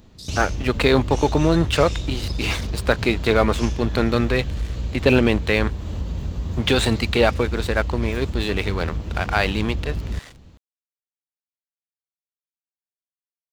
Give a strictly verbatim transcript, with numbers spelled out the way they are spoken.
Ah, yo quedé un poco como en shock y, y hasta que llegamos a un punto en donde literalmente yo sentí que ya fue grosera conmigo y pues yo le dije, bueno, a- hay límites.